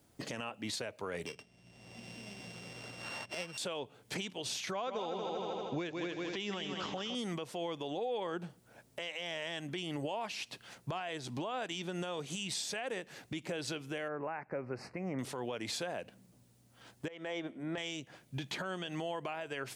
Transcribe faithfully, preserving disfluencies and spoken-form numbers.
cannot be separated. And so people struggle with, with feeling clean before the Lord and being washed by his blood, even though he said it, because of their lack of esteem for what he said. They may, may determine more by their